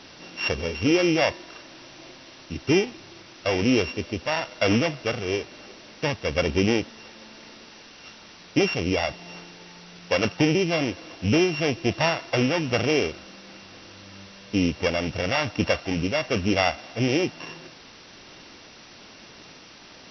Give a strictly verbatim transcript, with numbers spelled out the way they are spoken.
sebagai lloc. I tu hauries d'ocupar el lloc darrer, tot avergonyit. Més aviat, quan et conviden, vés a ocupar el lloc darrer. I quan entrarà qui t'ha convidat et dirà, amic,